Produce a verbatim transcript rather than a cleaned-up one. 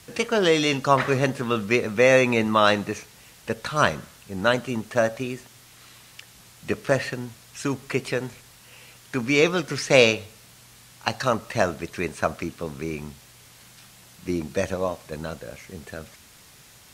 Particularly incomprehensible, bearing in mind this, the time, in nineteen thirties, depression, soup kitchens, to be able to say, I can't tell between some people being, being better off than others in terms